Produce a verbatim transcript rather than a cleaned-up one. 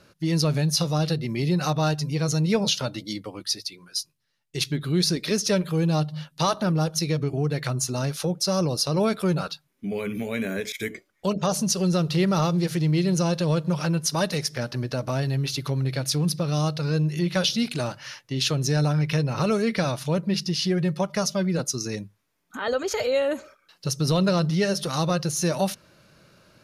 wie Insolvenzverwalter die Medienarbeit in ihrer Sanierungsstrategie berücksichtigen müssen. Ich begrüße Christian Grönert, Partner im Leipziger Büro der Kanzlei Vogt Salos. Hallo, Herr Grönert. Moin, moin, Herr Halsstück. Und passend zu unserem Thema haben wir für die Medienseite heute noch eine zweite Expertin mit dabei, nämlich die Kommunikationsberaterin Ilka Stiegler, die ich schon sehr lange kenne. Hallo Ilka, freut mich, dich hier in dem Podcast mal wiederzusehen. Hallo Michael. Das Besondere an dir ist, du arbeitest sehr oft